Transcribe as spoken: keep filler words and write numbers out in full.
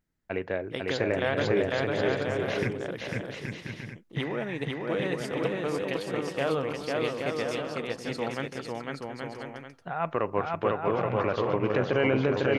Ali tal, Hay Ali que excelente, aclarar, excelente, aclarar, excelente. aclarar, aclarar, aclarar. Y bueno, y después otro juego que has iniciado, iniciado, G T A cinco en su momento, en su momento, en su momento. Ah, pero por Ah, pero supuesto, por por, por la supuesto, por supuesto, el trailer del